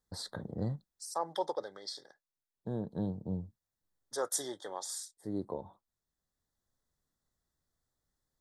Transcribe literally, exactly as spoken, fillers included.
確かにね。散歩とかでもいいしね。うんうんうん。じゃあ次行きます。次行こう。